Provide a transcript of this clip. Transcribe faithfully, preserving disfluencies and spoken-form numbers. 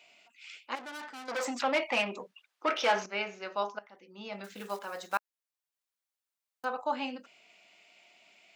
Aí dona Cândida se intrometendo, porque às vezes eu volto da academia, meu filho voltava de ba estava correndo